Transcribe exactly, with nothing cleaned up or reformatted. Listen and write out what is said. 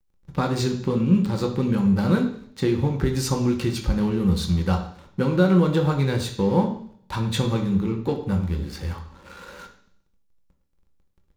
받으실 분 다섯 분 명단은 저희 홈페이지 선물 게시판에 올려놓습니다. 명단을 먼저 확인하시고 당첨 확인글을 꼭 남겨주세요.